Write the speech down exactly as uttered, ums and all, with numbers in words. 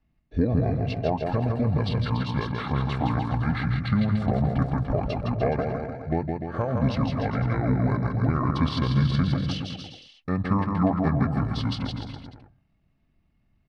Hormones are chemical messengers that transfer information to and from different parts of your body. But how does your body know when and where to send these signals? Enter your endocrine system.